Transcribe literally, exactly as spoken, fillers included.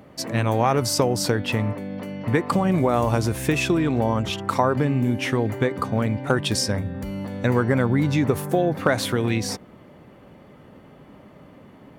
and a lot of soul searching, Bitcoin Well has officially launched carbon neutral Bitcoin purchasing, and we're going to read you the full press release.